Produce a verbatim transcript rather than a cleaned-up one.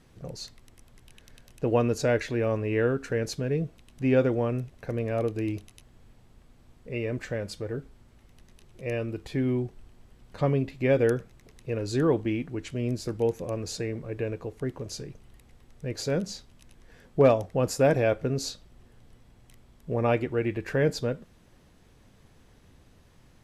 else. The one that's actually on the air transmitting, the other one coming out of the A M transmitter, and the two coming together in a zero beat, which means they're both on the same identical frequency. Make sense? Well, once that happens, when I get ready to transmit,